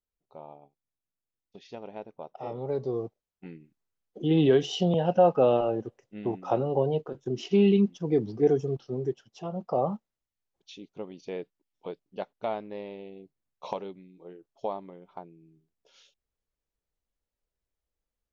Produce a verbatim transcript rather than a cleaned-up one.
그러니까 또 시작을 해야 될 것 같아. 아무래도 음, 일 열심히 하다가 이렇게 또 음, 가는 거니까 좀 힐링 쪽에 무게를 좀 두는 게 좋지 않을까? 그렇지. 그럼 이제 뭐 약간의 걸음을 포함을 한